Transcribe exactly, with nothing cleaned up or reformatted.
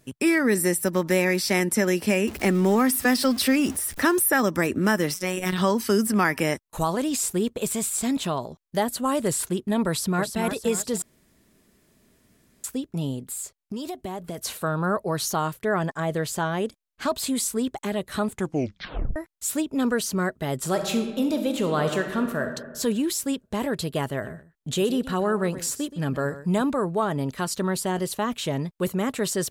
irresistible berry chantilly cake, and more special treats. Come celebrate Mother's Day at Whole Foods Market. Quality sleep is essential. That's why the Sleep Number Smart, smart Bed smart is designed for sleep needs. Need a bed that's firmer or softer on either side? Helps you sleep at a comfortable temperature? Sleep Number Smart Beds let you individualize your comfort, so you sleep better together. J D Power ranks Sleep Number number one in customer satisfaction with mattresses